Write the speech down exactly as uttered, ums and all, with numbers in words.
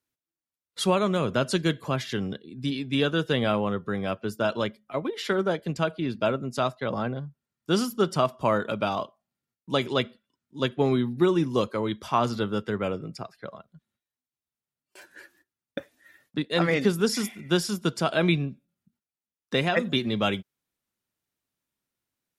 So I don't know. That's a good question. The the other thing I want to bring up is that, like, are we sure that Kentucky is better than South Carolina? This is the tough part about, like, like, like when we really look, are we positive that they're better than South Carolina? And I mean, because this is this is the tough. I mean, they haven't I, beat anybody.